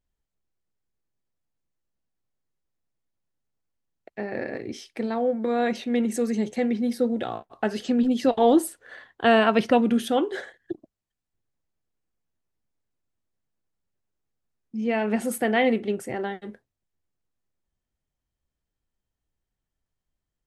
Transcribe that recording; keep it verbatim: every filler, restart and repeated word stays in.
Äh, ich glaube, ich bin mir nicht so sicher. Ich kenne mich nicht so gut aus. Also ich kenne mich nicht so aus. Äh, aber ich glaube, du schon. Ja, was ist denn deine Lieblings-Airline?